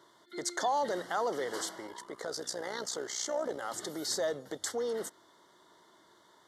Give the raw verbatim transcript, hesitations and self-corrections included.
It's called an elevator speech because it's an answer short enough to be said between